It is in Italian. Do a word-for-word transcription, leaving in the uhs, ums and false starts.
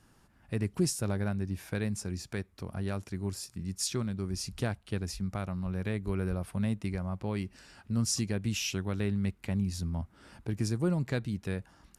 Ed è questa la grande differenza rispetto agli altri corsi di dizione, dove si chiacchiera, si imparano le regole della fonetica, ma poi non si capisce qual è il meccanismo. Perché se voi non capite